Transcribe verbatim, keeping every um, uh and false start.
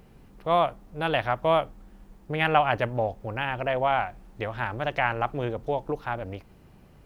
ก็นั่นแหละครับก็ไม่งั้นเราอาจจะบอกหัวหน้าก็ได้ว่าเดี๋ยวหามาตรการรับมือกับพวกลูกค้าแบบนี้